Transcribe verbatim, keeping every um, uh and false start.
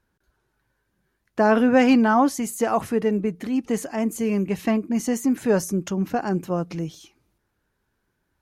Darüber hinaus ist sie auch für den Betrieb des einzigen Gefängnisses im Fürstentum verantwortlich.